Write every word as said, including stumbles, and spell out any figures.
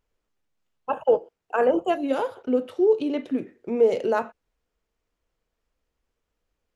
Pas trop. À l'intérieur, le trou, il est plus, mais la